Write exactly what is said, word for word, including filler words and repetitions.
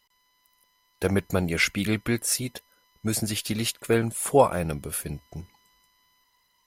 Damit man ihr Spiegelbild sieht, müssen sich die Lichtquellen vor einem befinden.